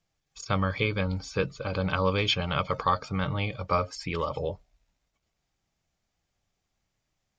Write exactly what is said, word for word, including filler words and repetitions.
Summer Haven sits at an elevation of approximately above sea level.